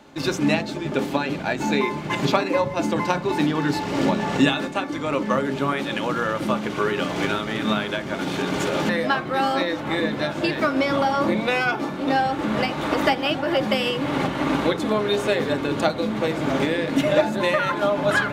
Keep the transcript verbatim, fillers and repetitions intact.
It's just naturally defiant. I say, try the El Pastor tacos and he orders one. Yeah, I'm the type to go to a burger joint and order a fucking burrito. You know what I mean? Like that kind of shit. So. Hey, my bro, it's good, that's he it. from Menlo. No. You know, it's that neighborhood thing. What you want me to say? That the taco place is good? That's there. You know, what's your